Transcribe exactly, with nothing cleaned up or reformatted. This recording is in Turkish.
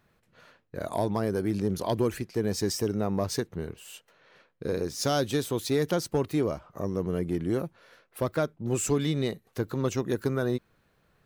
Yani Almanya'da bildiğimiz Adolf Hitler'in S S'lerinden bahsetmiyoruz. Ee, sadece Società Sportiva anlamına geliyor. Fakat Mussolini takımla çok yakından